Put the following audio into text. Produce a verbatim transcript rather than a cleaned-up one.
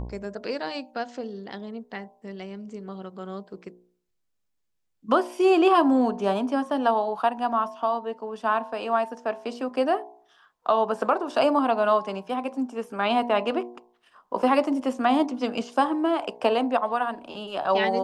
كده. طب ايه رأيك بقى في الأغاني بتاعت الأيام دي، المهرجانات وكده؟ بصي ليها مود، يعني انت مثلا لو خارجه مع اصحابك ومش عارفه ايه وعايزه تفرفشي وكده. اه بس برضو مش اي مهرجانات، يعني في حاجات انت تسمعيها تعجبك، وفي حاجات انت تسمعيها انت مبتبقيش فاهمه الكلام بيعبر عن ايه يعني او